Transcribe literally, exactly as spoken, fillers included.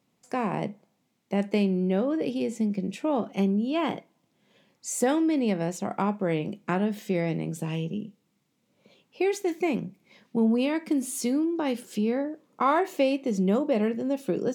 God, that they know that he is in control, and yet so many of us are operating out of fear and anxiety. Here's the thing. When we are consumed by fear, our faith is no better than the fruitless